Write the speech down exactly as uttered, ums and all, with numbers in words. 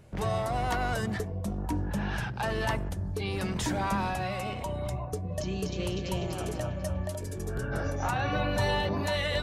One, I like to see him try. D J Daniel. I'm a madman